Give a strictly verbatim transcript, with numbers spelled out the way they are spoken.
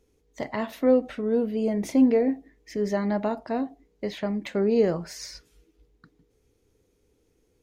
The Afro-Peruvian singer Susana Baca is from Chorrillos.